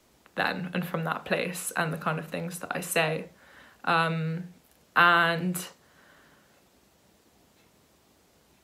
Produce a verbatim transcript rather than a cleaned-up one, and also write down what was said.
then and from that place and the kind of things that I say. Um, and